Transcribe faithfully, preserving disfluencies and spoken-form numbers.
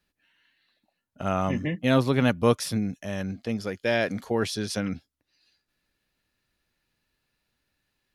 Um, mm-hmm. you know, I was looking at books and, and things like that and courses, and